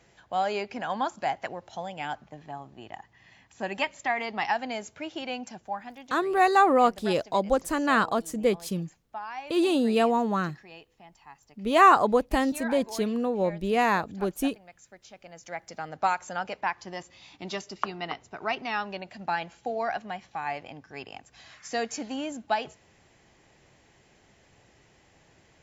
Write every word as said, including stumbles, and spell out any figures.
Well, you can almost bet that we're pulling out the Velveeta. So to get started, my oven is preheating to four hundred degrees. Umbrella Rocky obotana otidechim. Iyin yewanwa. Bia obotantidechim no wo bia boti. Mix for chicken is directed on the box, and I'll get back to this in just a few minutes. But right now, I'm going to combine four of my five ingredients. So to these bites.